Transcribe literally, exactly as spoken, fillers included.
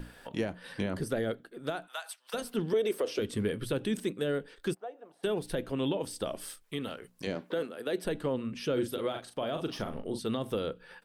Yeah, yeah. Because they are that that's that's the really frustrating bit, because I do think they're because they themselves take on a lot of stuff, you know. Yeah. Don't they? They take on shows that are axed by other channels and other